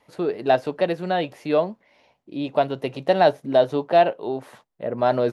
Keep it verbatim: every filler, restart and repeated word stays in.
su- el azúcar es una adicción y cuando te quitan las- el azúcar, uff, hermano,